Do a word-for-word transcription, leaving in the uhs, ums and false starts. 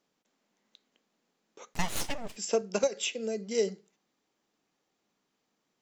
покажи мне задачи на день